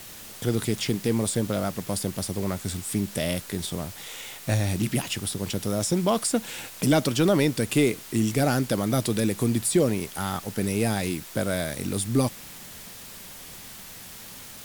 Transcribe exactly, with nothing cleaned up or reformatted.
credo che Centemero sempre l'aveva proposta in passato una anche sul fintech, insomma eh, gli piace questo concetto della sandbox. E l'altro aggiornamento è che il garante ha mandato delle condizioni a OpenAI per eh, lo sblocco